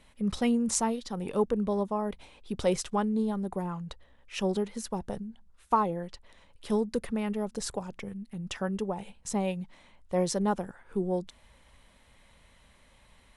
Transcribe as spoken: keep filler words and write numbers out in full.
In plain sight on the open boulevard, he placed one knee on the ground, shouldered his weapon, fired, killed the commander of the squadron, and turned away, saying, "There's another who will..."